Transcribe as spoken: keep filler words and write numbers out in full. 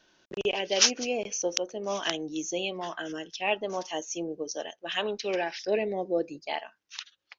بی‌ادبی روی احساسات ما، انگیزه ما، عملکرد ما تاثیر می‌گذارد و همینطور رفتار ما با دیگران.